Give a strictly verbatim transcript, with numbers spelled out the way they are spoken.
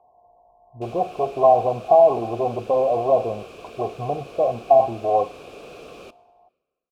The district lies entirely within the Borough of Reading, with Minster and Abbey wards.